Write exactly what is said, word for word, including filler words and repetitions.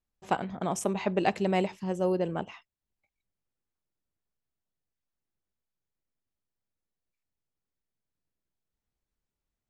اتفقنا، انا اصلا بحب الاكل مالح فهزود الملح.